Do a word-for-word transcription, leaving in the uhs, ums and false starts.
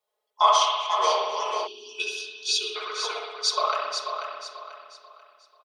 Spine, spine, spine, spine, spine.